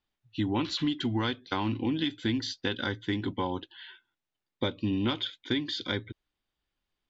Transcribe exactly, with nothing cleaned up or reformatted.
He wants me to write down only things that I think about, but not things I plan.